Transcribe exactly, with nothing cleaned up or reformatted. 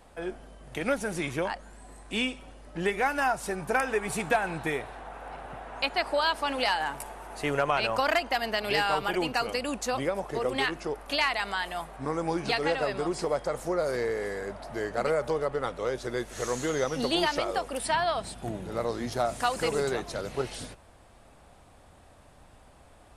que no es sencillo, y le gana Central de visitante. Esta jugada fue anulada. Sí, una mano. Eh, correctamente anulada Martín Cauterucho. Digamos que por Cauterucho, una clara mano. No lo hemos dicho, todavía Cauterucho va a estar fuera de, de carrera todo el campeonato. ¿eh? Se, le, se rompió el ligamento cruzado. ¿Ligamentos cruzados? Uh, de la rodilla, Cauterucho. Creo que derecha. Después...